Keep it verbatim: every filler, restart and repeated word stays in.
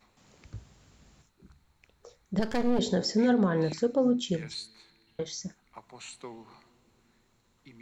Да, конечно, все нормально, все получилось. Апостол